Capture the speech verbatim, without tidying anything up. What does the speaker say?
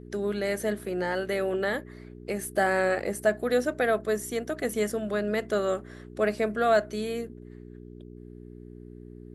tú lees el final de una, está, está curioso, pero pues siento que sí es un buen método. Por ejemplo, a ti,